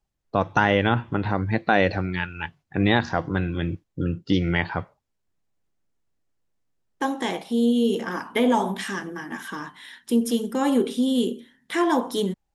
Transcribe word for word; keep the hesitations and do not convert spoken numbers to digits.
ต่อไตเนาะมันทำให้ไตทำงานหนักอันเนี้ยครับมันมันมันจริงไหมครับตั้งแต่ที่อ่ะได้ลองทานมานะคะจริงๆก็อยู่ที่ถ้าเรากิน